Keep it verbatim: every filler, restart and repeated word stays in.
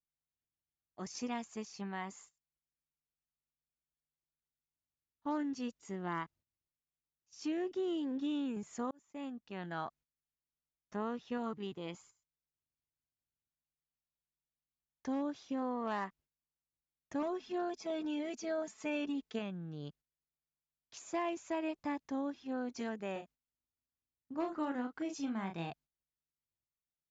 お知らせします。本日は、衆議院議員総選挙の投票日です。投票は、投票所入場整理券に記載された投票所でごごろくじまで